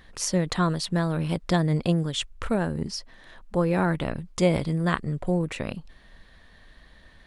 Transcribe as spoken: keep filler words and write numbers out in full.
Sir Thomas Malory had done in English prose, Boiardo did in Latin poetry.